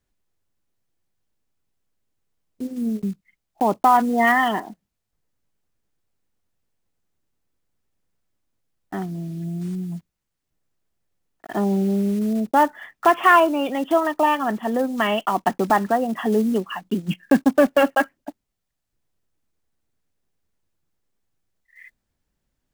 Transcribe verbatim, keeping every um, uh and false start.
อืมโหตอนเนี้ยอ่า เออก็ก็ใช่ในในช่วงแรกๆอะมันทะลึ่งไหมอ๋อปัจจุบันก็ยังทะลึ่งอยู่ค่ะจริง